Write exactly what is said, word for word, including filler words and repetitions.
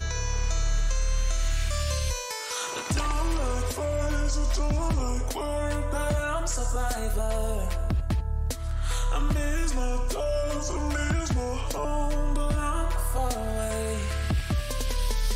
Don't like fires, I don't like work, but I'm a survivor. I miss my dogs, I miss my home, but I'm far away.